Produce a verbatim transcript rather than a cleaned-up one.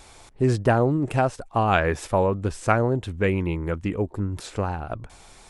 His downcast eyes followed the silent veining of the oaken slab.